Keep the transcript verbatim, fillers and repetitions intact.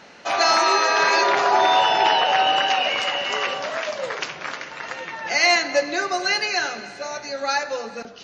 And the new millennium saw the arrivals of